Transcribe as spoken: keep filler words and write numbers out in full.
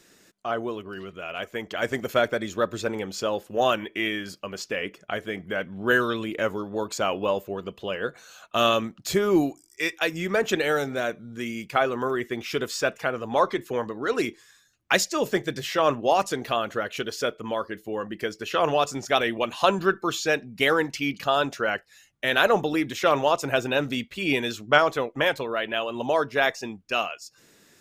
I will agree with that. I think I think the fact that he's representing himself, one, is a mistake. I think that rarely ever works out well for the player. Um, two, it, you mentioned, Aaron, that the Kyler Murray thing should have set kind of the market for him, but really, I still think the Deshaun Watson contract should have set the market for him, because Deshaun Watson's got a one hundred percent guaranteed contract, and I don't believe Deshaun Watson has an M V P in his mantle, mantle right now, and Lamar Jackson does.